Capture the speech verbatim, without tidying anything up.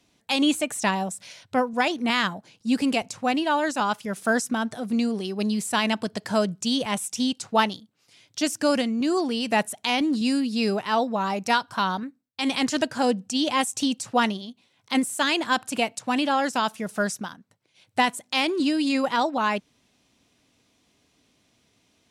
Any six styles. But right now, you can get twenty dollars off your first month of Nuuly when you sign up with the code D S T twenty. Just go to Nuuly, that's N U U L Y dot com, and enter the code D S T twenty and sign up to get twenty dollars off your first month. That's N U U L Y.